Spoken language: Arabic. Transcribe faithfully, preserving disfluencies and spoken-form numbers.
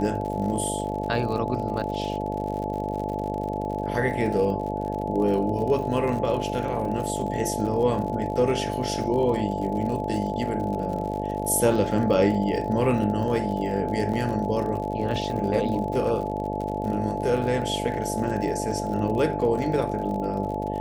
ده في النص. ايوه رجل الماتش حاجه كده اه وهو اتمرن بقى واشتغل على نفسه بحيث اللي هو ما يضطرش يخش جوه وينط يجيب السله، فاهم بقى؟ يتمرن ان هو يرميها من بره، ينشن المنطقه من المنطقه اللي هي مش فاكر اسمها دي اساسا. انا والله القوانين بتاعت